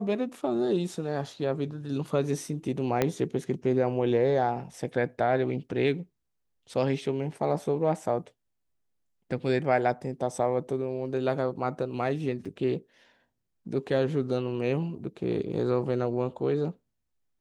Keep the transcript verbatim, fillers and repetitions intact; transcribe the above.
bobeira de fazer isso, né? Acho que a vida dele não fazia sentido mais depois que ele perdeu a mulher, a secretária, o emprego. Só restou mesmo falar sobre o assalto. Então, quando ele vai lá tentar salvar todo mundo, ele acaba matando mais gente do que, do que ajudando mesmo, do que resolvendo alguma coisa.